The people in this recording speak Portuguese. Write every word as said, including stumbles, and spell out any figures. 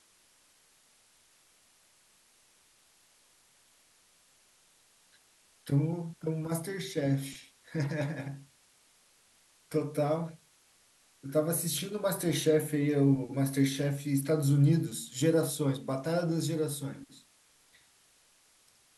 Tô, tô um Masterchef. Total. Eu tava assistindo o Masterchef aí, o Masterchef Estados Unidos, Gerações, Batalha das Gerações.